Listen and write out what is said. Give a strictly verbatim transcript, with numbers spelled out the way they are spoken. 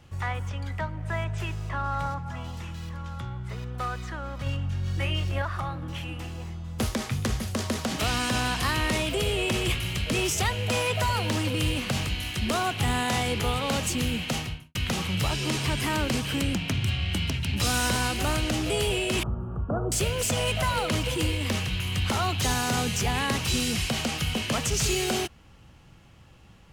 爱情当作佚佗面，真无趣味，你就放弃。我爱你，你什么讲为美，无代无志，何况我骨偷偷离开。我问你，用心是倒位去，好到这去，我只想。